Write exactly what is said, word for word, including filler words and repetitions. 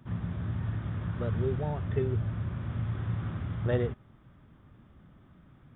but we want to let it